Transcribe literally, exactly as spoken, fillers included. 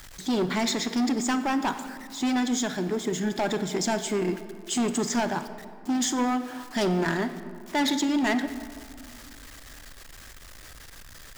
电影拍摄是跟这个相关的，所以呢，就是很多学生是到这个学校去去注册的。听说很难，但是至于难